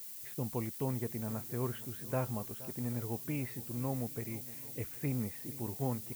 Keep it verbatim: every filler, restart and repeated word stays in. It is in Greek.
των πολιτών για την αναθεώρηση του συντάγματος και την ενεργοποίηση του νόμου περί ευθύνης υπουργών και